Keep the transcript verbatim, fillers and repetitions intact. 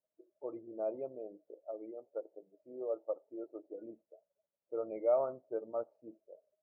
originariamente habían pertenecido al Partido Socialista, pero negaban ser marxistas.